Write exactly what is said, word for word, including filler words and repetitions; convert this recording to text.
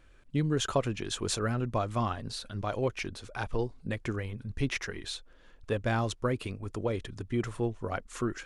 Numerous cottages were surrounded by vines and by orchards of apple, nectarine, and peach trees, their boughs breaking with the weight of the beautiful ripe fruit.